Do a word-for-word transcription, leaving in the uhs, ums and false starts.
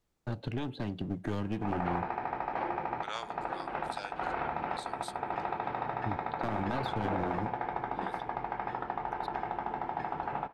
Hatırlıyorum sanki bir gördüydüm onu. Bravo bravo güzel bir soru soru. Tamam ben söylüyorum.